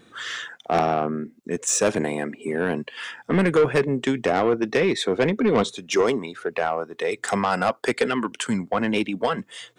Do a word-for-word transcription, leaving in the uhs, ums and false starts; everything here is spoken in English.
Um, it's seven A M here, and I'm going to go ahead and do Tao of the Day. So if anybody wants to join me for Tao of the Day, come on up, pick a number between one and eighty-one.